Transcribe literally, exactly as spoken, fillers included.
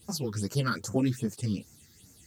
possible because it came out in twenty fifteen.